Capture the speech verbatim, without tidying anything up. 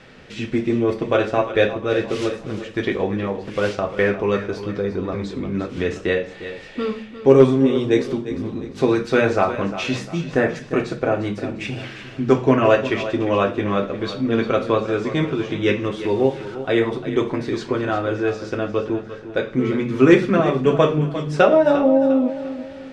G P T mělo sto padesát pět, tady tohle čtyři O mělo sto padesát pět, podle testu tady tohle musí mít na dvě stě. Porozumění textu, co, co je zákon, čistý text, proč se právníci učí dokonale češtinu a latinu, aby jsme měli pracovat s jazykem, protože jedno slovo a jeho i dokonce i skloněná verze, jestli se nepletu, tak může mít vliv na dopadnutí celého